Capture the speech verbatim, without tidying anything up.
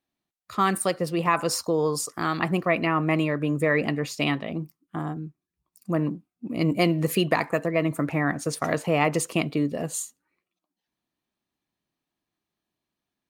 conflict as we have with schools, um, I think right now many are being very understanding um, when in, in the feedback that they're getting from parents as far as, hey, I just can't do this.